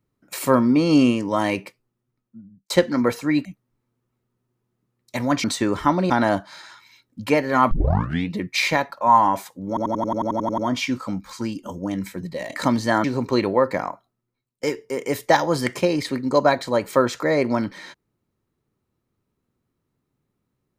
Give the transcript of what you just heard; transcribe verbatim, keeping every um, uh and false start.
for me, like, tip number three, and once you to how many kind of get an opportunity to check off one, one, one, one, once you complete a win for the day. It comes down to you complete a workout. If, if that was the case, we can go back to like first grade when